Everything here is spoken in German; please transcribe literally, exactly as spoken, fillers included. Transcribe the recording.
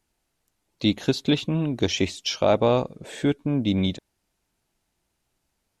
Die christlichen Geschichtsschreiber führten die Niederlage